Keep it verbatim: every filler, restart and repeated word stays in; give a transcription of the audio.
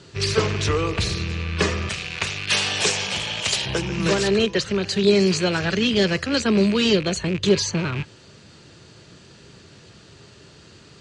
Bona nit, estimats oients de la Garriga, de Caldes de Montbui o de Sant Quirze.